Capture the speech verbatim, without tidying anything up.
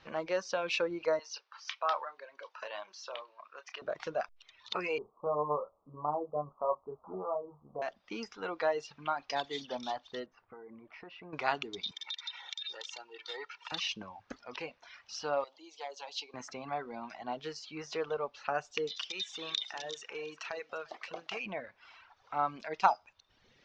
And I guess I'll show you guys a spot where I'm gonna go put him, so let's get back to that. Okay, so my dumb self just realized that these little guys have not gathered the methods for nutrition gathering. That sounded very professional. Okay, so these guys are actually going to stay in my room, and I just used their little plastic casing as a type of container, um, or top.